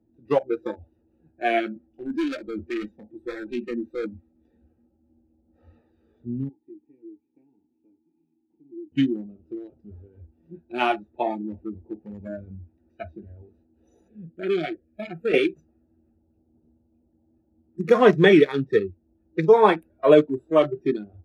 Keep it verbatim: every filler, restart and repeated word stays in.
to drop this off. Um, and we did let those beers stop as well. He did some naughty imperial stars, so do on them to write to us there. And I just piled them off with a couple of um, session ales. Anyway, that's it. The guy's made it, hasn't he? It's like a local celebrity now.